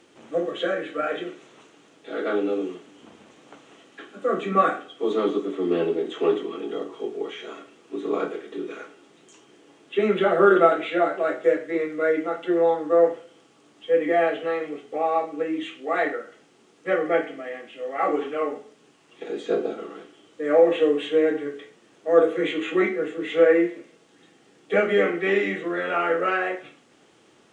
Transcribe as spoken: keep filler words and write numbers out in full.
What was that, Basil? Yeah, I got another one. I thought you might. Suppose I was looking for a man to make twenty-two hundred yard cold bore shot. Who's alive that could do that? Seems I heard about a shot like that being made not too long ago. Said the guy's name was Bob Lee Swagger. Never met the man, so I wouldn't know. Yeah, they said that, all right. They also said that artificial sweeteners were safe. W M Ds were in Iraq.